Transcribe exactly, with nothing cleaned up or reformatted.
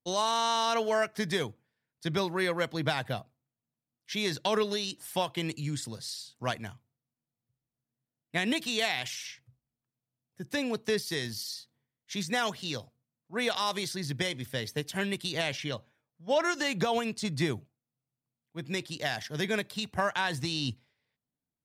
A lot of work to do to build Rhea Ripley back up. She is utterly fucking useless right now. Now, Nikki Ash, the thing with this is she's now heel. Rhea obviously is a babyface. They turn Nikki Ash heel. What are they going to do with Nikki Ash? Are they going to keep her as the